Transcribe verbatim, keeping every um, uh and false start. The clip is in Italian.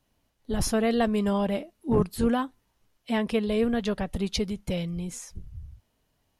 La sorella minore, Ursula, è anche lei una giocatrice di tennis.